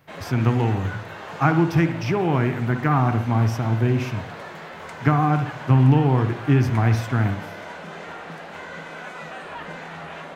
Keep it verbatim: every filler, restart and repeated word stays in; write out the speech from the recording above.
in the Lord. I will take joy in the God of my salvation. God, the Lord, is my strength.